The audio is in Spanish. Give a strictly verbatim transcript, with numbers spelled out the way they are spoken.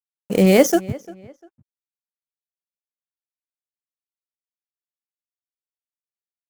¿Eso?